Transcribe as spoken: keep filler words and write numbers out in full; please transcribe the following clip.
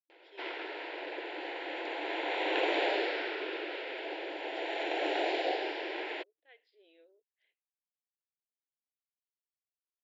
Tadinho.